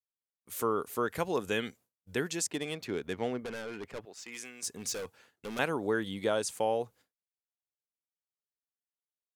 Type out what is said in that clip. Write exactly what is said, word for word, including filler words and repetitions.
for for a couple of them, they're just getting into it. They've only been at it a couple seasons, and so no matter where you guys fall,